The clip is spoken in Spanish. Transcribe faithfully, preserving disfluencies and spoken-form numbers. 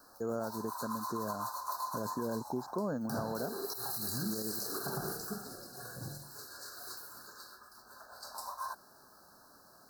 lleva directamente a, a la ciudad del Cusco en una hora. Uh-huh. Y es,